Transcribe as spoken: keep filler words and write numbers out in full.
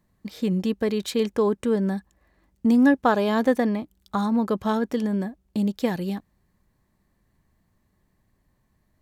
ഹിന്ദി പരീക്ഷയിൽ തോറ്റു എന്ന് നിങ്ങൾ പറയാതെ തന്നെ ആ മുഖഭാവത്തിൽ നിന്ന് എനിക്കറിയാം.